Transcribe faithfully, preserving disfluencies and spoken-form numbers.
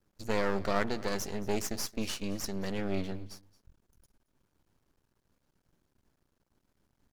They are regarded as invasive species in many regions.